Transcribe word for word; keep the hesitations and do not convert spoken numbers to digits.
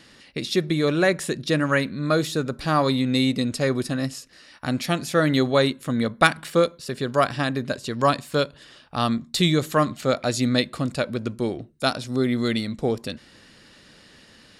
It should be your legs that generate most of the power you need in table tennis, and transferring your weight from your back foot, so if you're right-handed, that's your right foot, um, to your front foot as you make contact with the ball. That's really, really important.